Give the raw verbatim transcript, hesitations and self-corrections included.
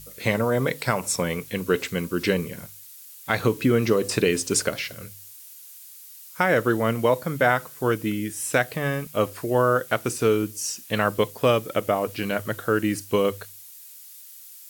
of Panoramic Counseling in Richmond, Virginia. I hope you enjoyed today's discussion. Hi everyone, welcome back for the second of four episodes in our book club about Jennette McCurdy's book,